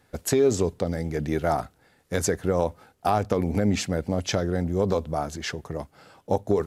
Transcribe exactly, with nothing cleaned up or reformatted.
célzottan engedi rá ezekre az általunk nem ismert nagyságrendű adatbázisokra, akkor